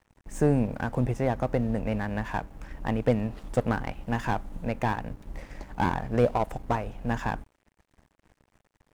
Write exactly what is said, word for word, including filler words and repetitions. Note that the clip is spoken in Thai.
ซึ่งคุณพิชยาก็เป็นหนึ่งในนั้นนะครับอันนี้เป็นจดหมายนะครับในการเลย์ออฟออกไปนะครับ